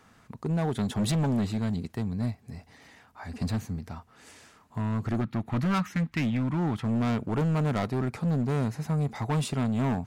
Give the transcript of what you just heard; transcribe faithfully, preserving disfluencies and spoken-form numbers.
뭐 끝나고 저는 점심 먹는 시간이기 때문에 네, 아, 괜찮습니다. 어, 그리고 또 고등학생 때 이후로 정말 오랜만에 라디오를 켰는데 세상에 박원 씨라니요.